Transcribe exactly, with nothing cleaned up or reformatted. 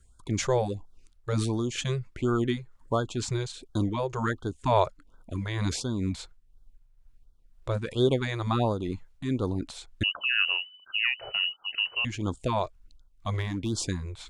control, resolution, purity, righteousness, and well-directed thought a man ascends. By the aid of animality, indolence, and confusion of thought, a man descends.